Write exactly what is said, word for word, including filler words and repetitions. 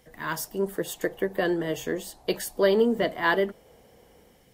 asking for stricter gun measures, explaining that added